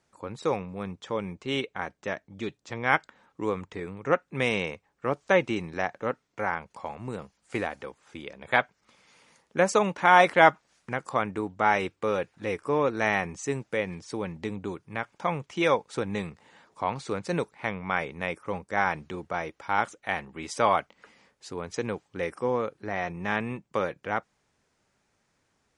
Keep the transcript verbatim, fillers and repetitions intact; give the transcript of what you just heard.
ขนส่งมวลชนที่อาจจะหยุดชะงักรวมถึงรถเมล์รถใต้ดินและรถรางของเมืองฟิลาเดลเฟียนะครับและส่งท้ายครับนครดูไบเปิดเลโก้แลนด์ซึ่งเป็นส่วนดึงดูดนักท่องเที่ยวส่วนหนึ่งของสวนสนุกแห่งใหม่ในโครงการดูไบ Parks and Resort สวนสนุกเลโก้แลนด์นั้นเปิดรับ